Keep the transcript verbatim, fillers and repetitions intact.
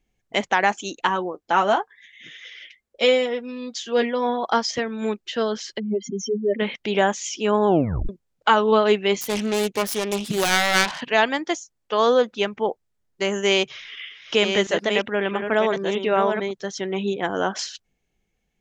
estar así agotada, em, suelo hacer muchos ejercicios de respiración, hago a veces meditaciones guiadas, realmente es todo el tiempo desde que empecé a tener problemas para dormir, yo hago meditaciones guiadas.